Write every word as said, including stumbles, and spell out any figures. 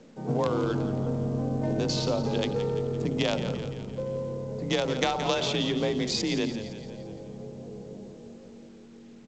word, this subject, together. Together. God bless you. You may be seated.